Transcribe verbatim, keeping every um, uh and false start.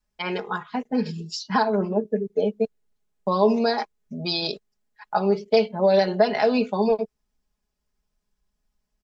يعني حاسة إن الشعب المصري تافه، فهم بي أو مش تافه، هو غلبان قوي فهم